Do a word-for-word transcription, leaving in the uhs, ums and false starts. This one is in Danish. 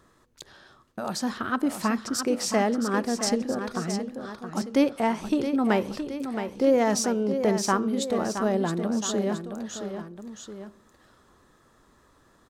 Og så har vi faktisk ikke særlig meget, der tilhører drenge. Og det er helt normalt. Det er sådan den samme historie på alle andre museer.